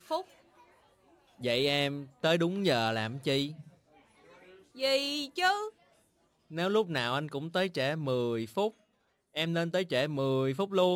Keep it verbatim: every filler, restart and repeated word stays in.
phút. Vậy em tới đúng giờ làm chi? Gì chứ? Nếu lúc nào anh cũng tới trễ mười phút, em nên tới trễ mười phút luôn.